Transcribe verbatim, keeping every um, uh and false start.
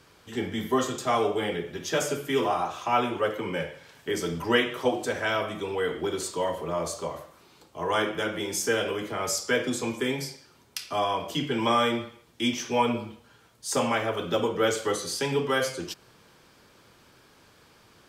You can be versatile with wearing it. The Chesterfield I highly recommend. It's a great coat to have. You can wear it with a scarf, without a scarf. All right, that being said, I know we kind of sped through some things. Uh, keep in mind, each one, some might have a double breast versus single breast.